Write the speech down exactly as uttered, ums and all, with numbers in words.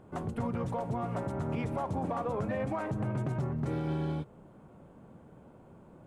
Tout nous comprendre qu'il faut qu'on pardonne moins.